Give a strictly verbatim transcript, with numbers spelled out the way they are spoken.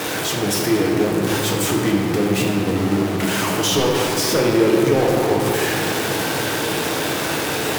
som är stegen som förbinder himmel och jord. Och så säger Jakob